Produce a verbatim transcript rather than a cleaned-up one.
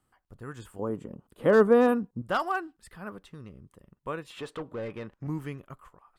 but they were just voyaging. Caravan, that one is kind of a two-name thing, but it's just a wagon moving across.